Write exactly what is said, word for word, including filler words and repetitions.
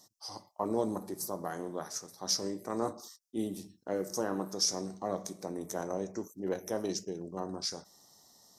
a normatív szabályozáshoz hasonlítana, így folyamatosan alakítani kell rajtuk, mivel kevésbé rugalmasak.